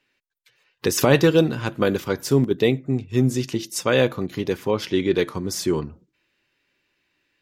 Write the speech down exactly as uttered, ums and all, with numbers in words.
Des Weiteren hat meine Fraktion Bedenken hinsichtlich zweier konkreter Vorschläge der Kommission.